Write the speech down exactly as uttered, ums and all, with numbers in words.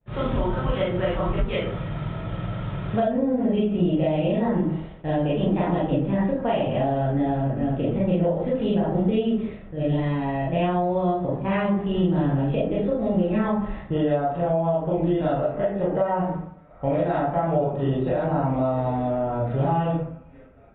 tuân thủ các quy định về phòng chống dịch. Vẫn duy trì cái là cái tình trạng là kiểm tra sức khỏe, kiểm tra nhiệt độ trước khi vào công ty, rồi là đeo khẩu trang khi mà nói chuyện tiếp xúc với nhau. Thì theo công ty là giãn cách theo ca, có nghĩa là ca một thì sẽ làm thứ hai,